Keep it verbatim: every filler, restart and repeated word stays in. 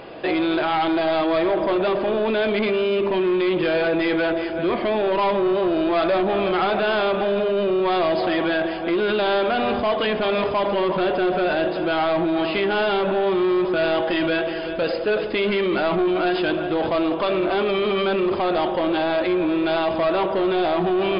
الأعلى ويقذفون من كل جانب دحورا ولهم عذاب واصب إلا من خطف الخطفة فأتبعه شهاب ثاقب فاستفتهم أهم أشد خلقا أم من خلقنا إنا خلقناهم